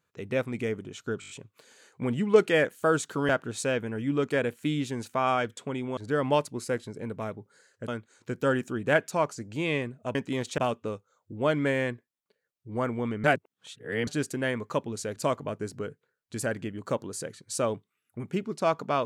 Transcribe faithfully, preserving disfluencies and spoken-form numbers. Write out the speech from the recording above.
They definitely gave a description. When you look at First Corinthians chapter seven, or you look at Ephesians five twenty-one, there are multiple sections in the Bible. The thirty-three, that talks again about the one man, one woman. It's just to name a couple of sections. Talk about this, but just had to give you a couple of sections. So when people talk about